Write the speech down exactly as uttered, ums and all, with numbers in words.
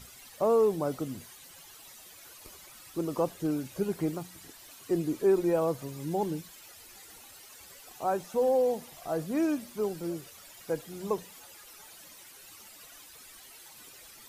Oh my goodness. When I got to Tirikina in the early hours of the morning, I saw a huge building that looked